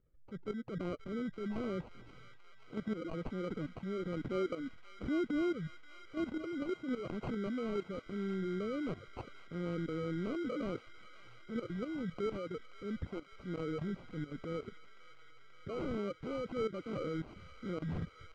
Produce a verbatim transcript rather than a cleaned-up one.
Think about anything else. I feel like I feel like I'm cold and cold and cold and there's one way to actually memorize it and learn it and remember it. And it really did impact my life and my day. Oh, okay, that is, you know.